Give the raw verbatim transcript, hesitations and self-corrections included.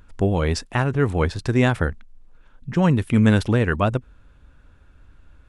Boys added their voices to the effort, joined a few minutes later by the